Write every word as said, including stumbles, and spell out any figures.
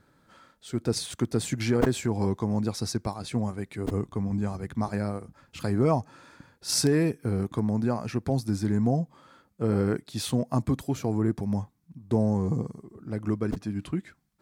ce que tu as ce que tu as suggéré sur euh, comment dire sa séparation avec euh, comment dire avec Maria Shriver, c'est euh, comment dire, je pense des éléments euh, qui sont un peu trop survolés pour moi dans euh, la globalité du truc.